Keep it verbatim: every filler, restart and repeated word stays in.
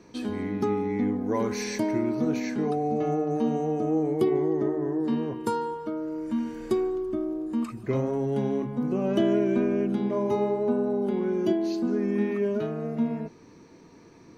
He rushed to the shore. Don't they know it's the end?